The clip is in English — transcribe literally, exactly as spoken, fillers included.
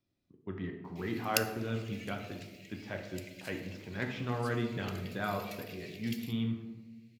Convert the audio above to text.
would be a great hire for them. He's got the, the Texas Titans connection already down in Dallas, the A S U team.